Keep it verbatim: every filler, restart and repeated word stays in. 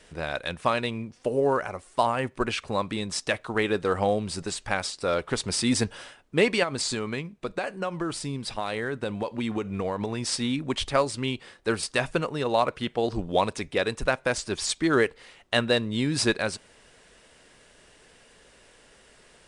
that, and finding four out of five British Columbians decorated their homes this past uh, Christmas season. Maybe I'm assuming, but that number seems higher than what we would normally see, which tells me there's definitely a lot of people who wanted to get into that festive spirit and then use it as